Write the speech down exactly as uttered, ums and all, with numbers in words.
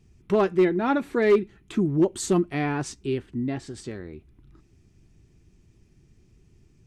but they're not afraid to whoop some ass if necessary.